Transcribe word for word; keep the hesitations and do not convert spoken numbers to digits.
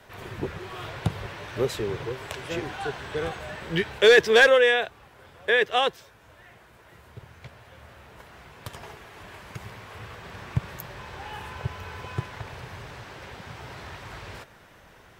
Nasıl yumruk bu? Şimdi... Evet, ver oraya. Evet, at.